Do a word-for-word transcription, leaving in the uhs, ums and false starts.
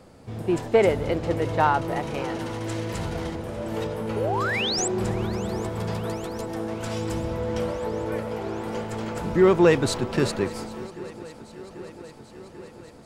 be fitted into the job at hand. Bureau of Labor Statistics